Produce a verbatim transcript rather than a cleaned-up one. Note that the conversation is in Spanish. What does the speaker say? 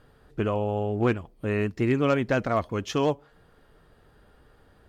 Pero bueno, eh, teniendo la mitad del trabajo hecho,